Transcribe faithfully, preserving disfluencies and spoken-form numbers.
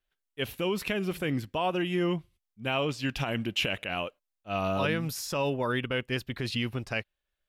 if those kinds of things bother you, now's your time to check out. Um, I am so worried about this because you've been texting